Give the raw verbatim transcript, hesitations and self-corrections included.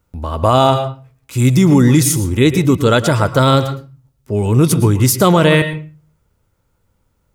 बाबा, केदी व्हडली सूय रे ती दोतोराच्या हातांत. पळोवनूच भंय दिसता मरे.